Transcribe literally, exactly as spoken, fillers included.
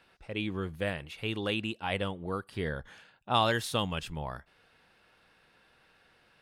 petty revenge. Hey, lady, I don't work here. Oh, there's so much more.